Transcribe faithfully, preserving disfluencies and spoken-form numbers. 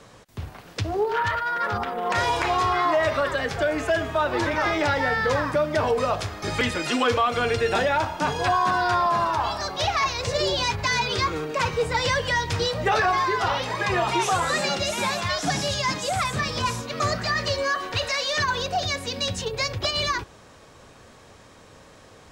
呢一個就係最新發明嘅機械人勇敢一號啦，非常之威猛㗎，你哋睇下。哇！呢個機械人雖然係大嚟㗎，但係其實有弱點。有弱點啊？咩弱點啊？我哋想知佢啲弱點係乜嘢？你冇阻住我，你就要留意聽日閃電傳真機啦。